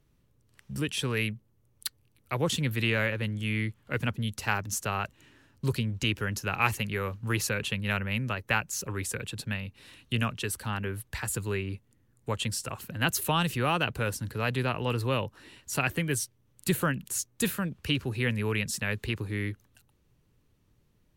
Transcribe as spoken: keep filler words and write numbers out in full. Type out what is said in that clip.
literally are watching a video and then you open up a new tab and start looking deeper into that. I think you're researching, you know what I mean? Like that's a researcher to me. You're not just kind of passively watching stuff. And that's fine if you are that person, because I do that a lot as well. So I think there's different different people here in the audience, you know, people who